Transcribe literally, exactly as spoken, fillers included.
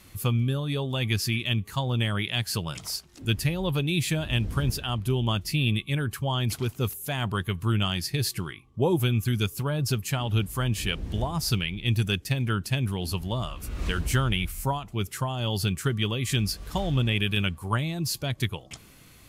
familial legacy, and culinary excellence. The tale of Anisha and Prince Abdulmateen intertwines with the fabric of Brunei's history, woven through the threads of childhood friendship blossoming into the tender tendrils of love. Their journey, fraught with trials and tribulations, culminated in a grand spectacle.